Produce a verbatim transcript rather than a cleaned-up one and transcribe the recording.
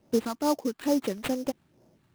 是否包括批准增加